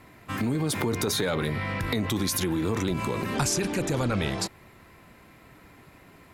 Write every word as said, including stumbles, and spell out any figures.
Nuevas puertas se abren en tu distribuidor Lincoln. Acércate a Banamex.